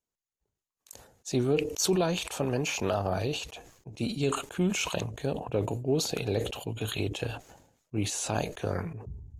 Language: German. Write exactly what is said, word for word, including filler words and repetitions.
Sie wird zu leicht von Menschen erreicht, die ihre Kühlschränke oder große Elektrogeräte recyceln.